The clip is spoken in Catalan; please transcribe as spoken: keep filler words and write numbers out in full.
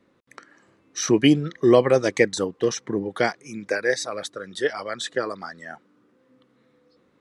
Sovint l'obra d'aquests autors provocà interès a l'estranger abans que a Alemanya.